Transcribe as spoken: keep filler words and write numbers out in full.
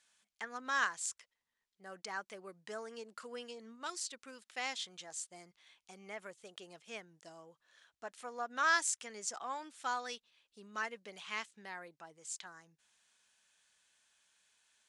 and La Masque. No doubt they were billing and cooing in most approved fashion just then, and never thinking of him, though. But for La Masque and his own folly, he might have been half married by this time.